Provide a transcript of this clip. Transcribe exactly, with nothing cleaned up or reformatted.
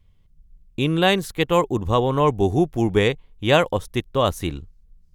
Inline স্কেটৰ উদ্ভাৱনৰ বহু পূৰ্বে ইয়াৰ অস্তিত্ব আছিল।